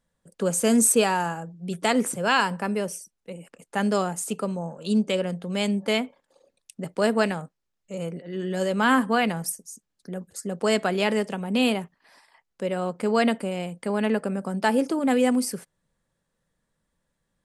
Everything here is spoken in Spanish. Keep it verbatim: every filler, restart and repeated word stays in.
tu esencia vital se va, en cambio, s- eh, estando así como íntegro en tu mente, después, bueno, eh, lo demás, bueno, s- s- lo, lo puede paliar de otra manera, pero qué bueno que, qué bueno lo que me contás. Y él tuvo una vida muy